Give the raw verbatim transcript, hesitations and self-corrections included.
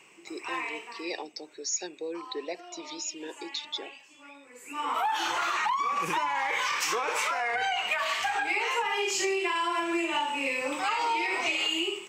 été invoqué en tant que symbole de l'activisme étudiant. Good start. Good start. Oh my God. You're twenty-three now and we love you. You're eight.